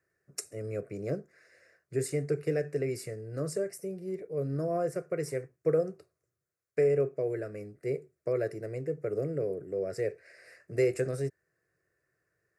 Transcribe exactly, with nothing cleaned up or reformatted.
en mi opinión. Yo siento que la televisión no se va a extinguir o no va a desaparecer pronto, pero paulatinamente, paulatinamente, perdón, lo, lo va a hacer. De hecho, no sé